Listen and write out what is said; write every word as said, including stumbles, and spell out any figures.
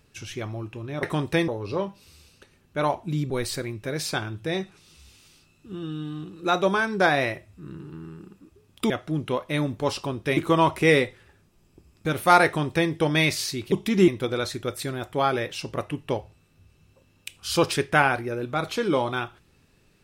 sia molto oneroso, contento, però lì può essere interessante. Mm, la domanda è, mm, tu appunto è un po' scontento, dicono che per fare contento Messi, che tutti dentro della situazione attuale, soprattutto societaria del Barcellona,